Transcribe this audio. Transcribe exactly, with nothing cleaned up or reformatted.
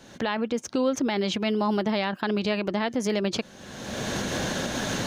private schools management Mohammad हयात Khan media के बताया जिले में